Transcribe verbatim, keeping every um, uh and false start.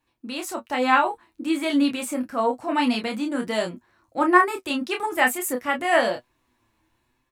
बे सप्तायाव डिजेलनि बेसेनखौ खमायनाय बायदि नुदों। अन्नानै टेंकि बुंजासे सोखादो।